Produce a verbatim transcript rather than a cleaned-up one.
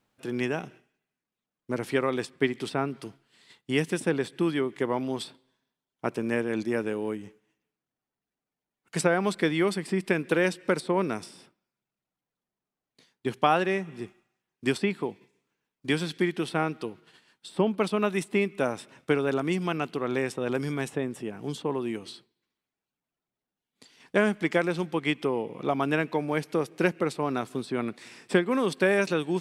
Trinidad. Me refiero al Espíritu Santo. Y este es el estudio que vamos a tener el día de hoy. Porque sabemos que Dios existe en tres personas. Dios Padre, Dios Hijo, Dios Espíritu Santo. Son personas distintas, pero de la misma naturaleza, de la misma esencia. Un solo Dios. Déjenme explicarles un poquito la manera en cómo estas tres personas funcionan. Si a alguno de ustedes les gusta